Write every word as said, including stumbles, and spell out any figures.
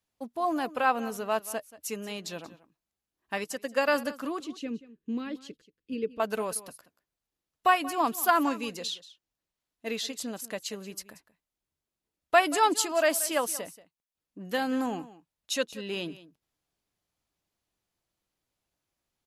полное право называться тинейджером. А ведь это гораздо круче, чем мальчик или подросток. «Пойдем, сам увидишь!» — решительно вскочил Витька. «Пойдем, чего расселся?» «Да ну, чё-то лень!»